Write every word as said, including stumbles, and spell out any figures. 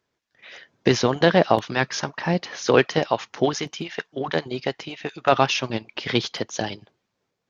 Besondere Aufmerksamkeit sollte auf positive oder negative Überraschungen gerichtet sein.